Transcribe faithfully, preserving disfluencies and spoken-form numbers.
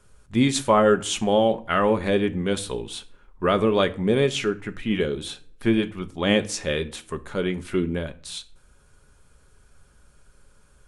These fired small arrow-headed missiles, rather like miniature torpedoes, fitted with lance heads for cutting through nets.